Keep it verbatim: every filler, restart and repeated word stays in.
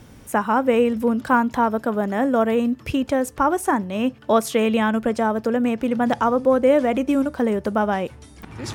සහ වේල්වුන් කාන්තාවක වන ලොරෙයින් පීටර්ස් පවසන්නේ ඕස්ට්‍රේලියානු ප්‍රජාව තුළ මේ පිළිබඳ අවබෝධය වැඩි දියුණු කළ යුතු බවයි.